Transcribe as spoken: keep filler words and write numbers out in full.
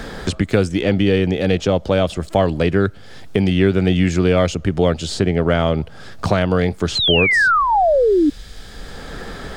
just because the N B A and the N H L playoffs were far later in the year than they usually are, so people aren't just sitting around clamoring for sports.